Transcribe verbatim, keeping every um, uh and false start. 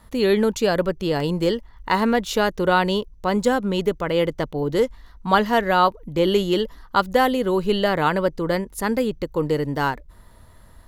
ஆயிரத்தி எழுநூற்றி அறுபத்தி ஐந்தில் அஹ்மத் ஷா துரானி பஞ்சாப் மீது படையெடுத்தபோது, மல்ஹர் ராவ் டெல்லியில் அப்தாலி-ரோஹில்லா இராணுவத்துடன் சண்டையிட்டுக் கொண்டிருந்தார்.